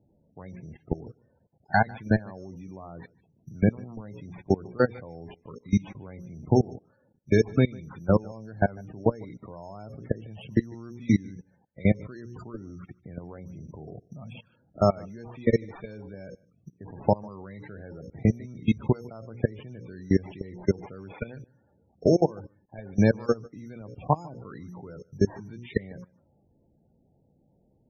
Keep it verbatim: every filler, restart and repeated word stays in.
ranking score. Action Now will utilize minimum ranking score thresholds for each ranking pool. This means no longer having to wait for all applications to be reviewed and pre-approved in a ranking pool. Uh, U S D A says that if a farmer or rancher has a pending E-Quip application at their U S D A Field Service Center, or has never even applied for E-Quip, this is a chance